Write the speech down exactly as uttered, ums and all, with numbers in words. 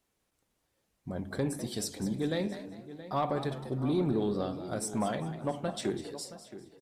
Mein künstliches Kniegelenk arbeitet problemloser als mein noch natürliches.